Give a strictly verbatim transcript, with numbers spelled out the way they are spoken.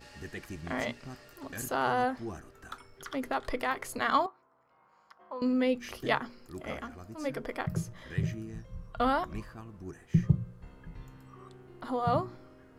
Alright, let's, uh, let's make that pickaxe now. We'll make, yeah, yeah, yeah. We'll make a pickaxe. Uh, hello?